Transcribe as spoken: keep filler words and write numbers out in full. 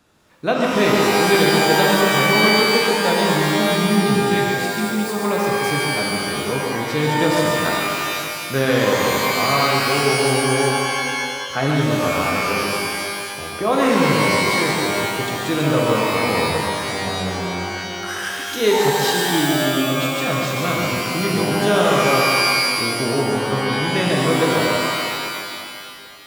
란디페이 오늘은 대단해서 제목을 뜯겼다는 이유는 스티븐 스콜라스 뜻을 나름대로 교체해드렸습니다. 네, 아이고 다행입니다. 뼈에 있는 이렇게 적지른다고 해서 크게 다치기는 쉽지 않지만 근육 염자가 되고 인대나 이런 데가